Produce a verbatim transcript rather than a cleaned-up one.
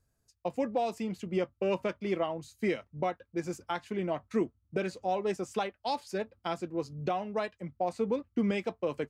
A football seems to be a perfectly round sphere, but this is actually not true. There is always a slight offset, as it was downright impossible to make a perfect